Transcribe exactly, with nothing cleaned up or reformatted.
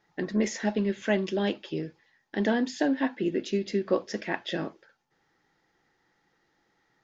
and miss having a friend like you, and I am so happy that you two got to catch up.